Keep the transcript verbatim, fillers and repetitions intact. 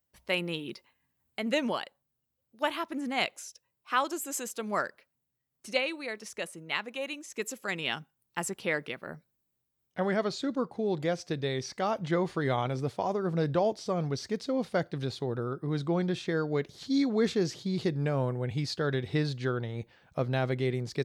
they need. And then what? What happens next? How does the system work? Today, we are discussing navigating schizophrenia as a caregiver. And we have a super cool guest today, Scott Joffrey, as the father of an adult son with schizoaffective disorder, who is going to share what he wishes he had known when he started his journey of navigating schizophrenia.